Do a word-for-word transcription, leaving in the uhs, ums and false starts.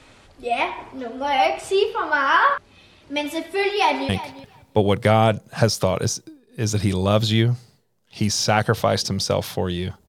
Ja, nu må jeg ikke sige for meget, men selvfølgelig er det. But what God has thought is, is that he loves you. He sacrificed himself for you.